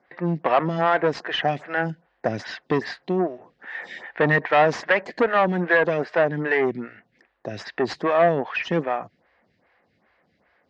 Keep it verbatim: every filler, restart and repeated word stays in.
Brahma das Geschaffene, das bist du. Wenn etwas weggenommen wird aus deinem Leben, das bist du auch, Shiva.